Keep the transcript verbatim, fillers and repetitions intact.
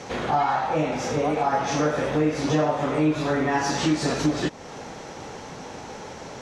Uh, and they are terrific. Ladies and gentlemen, from Amesbury, Massachusetts, Mister